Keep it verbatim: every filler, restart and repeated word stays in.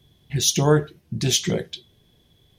Historic District.